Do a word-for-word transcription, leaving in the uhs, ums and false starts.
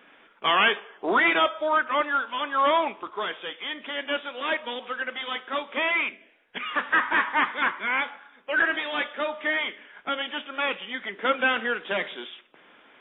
All right? Read up for it on your on your own, for Christ's sake. Incandescent light bulbs are going to be like cocaine. They're going to be like cocaine. I mean, just imagine you can come down here to Texas,